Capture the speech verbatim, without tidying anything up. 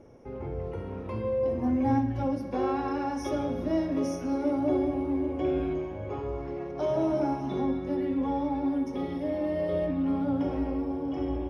And the night goes by so very slow. Oh, I hope that it won't end low.